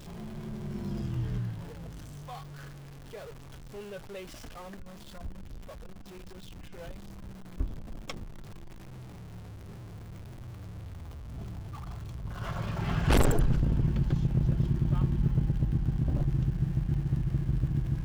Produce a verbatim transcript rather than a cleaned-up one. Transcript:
Fuck! Get from the place on my son, fucking Jesus Christ.